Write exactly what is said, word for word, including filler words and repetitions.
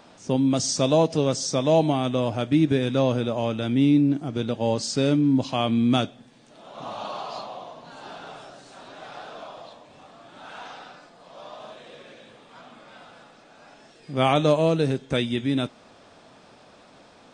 ثم الصلاة والسلام على حبیب اله العالمین ابی القاسم محمد. و علی آله الطیبین